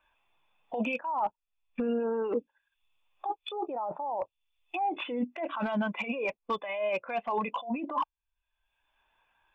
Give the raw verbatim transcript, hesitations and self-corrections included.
거기가 그 서쪽이라서 해 질 때 가면은 되게 예쁘대. 그래서 우리 거기도